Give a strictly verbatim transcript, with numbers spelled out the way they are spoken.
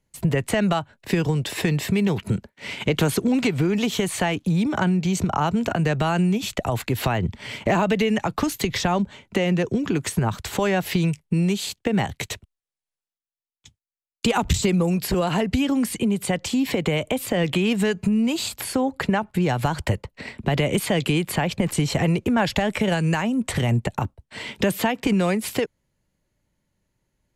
Dezember für rund fünf Minuten. Etwas Ungewöhnliches sei ihm an diesem Abend an der Bahn nicht aufgefallen. Er habe den Akustikschaum, der in der Unglücksnacht Feuer fing, nicht bemerkt. Die Abstimmung zur Halbierungsinitiative der S R G wird nicht so knapp wie erwartet. Bei der S R G zeichnet sich ein immer stärkerer Nein-Trend ab. Das zeigt die neueste